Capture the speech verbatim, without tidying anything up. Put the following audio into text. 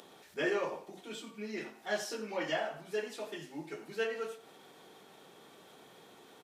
D'ailleurs, pour te soutenir, un seul moyen, vous allez sur Facebook, vous avez votre